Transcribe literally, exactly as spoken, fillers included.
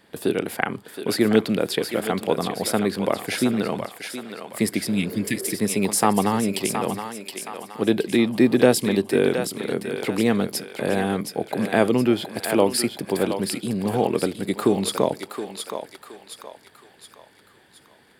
fyra eller fem. Och skriver de ut de där tre, fyra, fem poddarna och sen liksom bara försvinner de. Det finns liksom ingen kontext, det finns inget sammanhang kring dem. Och det, det, det är det där som är lite problemet. Eh, och om, även om du, ett förlag sitter på väldigt mycket innehåll och väldigt mycket kunskap,